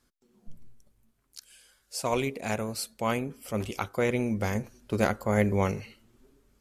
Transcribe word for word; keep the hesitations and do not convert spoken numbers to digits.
Solid arrows point from the acquiring bank to the acquired one.